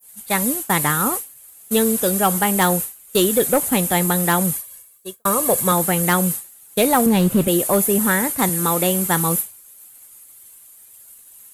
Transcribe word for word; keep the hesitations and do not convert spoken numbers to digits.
trắng và đỏ. Nhưng tượng rồng ban đầu chỉ được đúc hoàn toàn bằng đồng, chỉ có một màu vàng đồng, để lâu ngày thì bị oxy hóa thành màu đen và màu